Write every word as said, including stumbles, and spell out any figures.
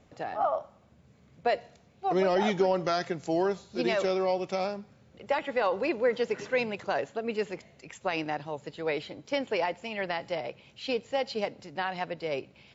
time. Well, but I mean, are you going back and forth at each other all the time? Doctor Phil, we were just extremely close. Let me just ex explain that whole situation. Tinsley, I'd seen her that day. She had said she had, did not have a date.